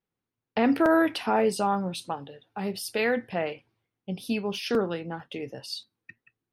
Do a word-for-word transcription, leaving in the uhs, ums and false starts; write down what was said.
Emperor Taizong responded, I have spared Pei, and he will surely not do this.